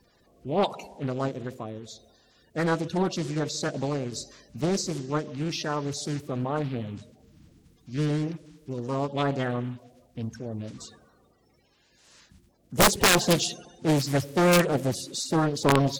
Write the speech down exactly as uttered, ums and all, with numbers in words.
Walk in the light of your fires, and of the torches you have set ablaze. This is what you shall receive from my hand. You will lie down in torment. This passage is the third of the Songs